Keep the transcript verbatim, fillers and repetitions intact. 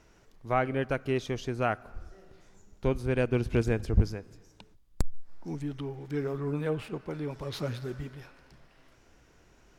Wagner, Takeshi, Yoshizako. Todos os vereadores presentes, senhor presidente. Convido o vereador Nelson para ler uma passagem da Bíblia.